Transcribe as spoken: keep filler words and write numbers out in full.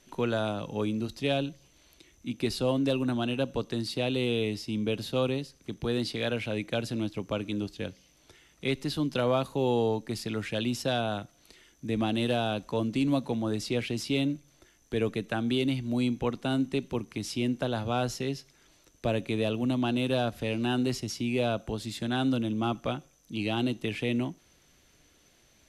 agrícola o industrial y que son de alguna manera potenciales inversores que pueden llegar a radicarse en nuestro parque industrial. Este es un trabajo que se lo realiza de manera continua, como decía recién, pero que también es muy importante porque sienta las bases para que de alguna manera Fernández se siga posicionando en el mapa y gane terreno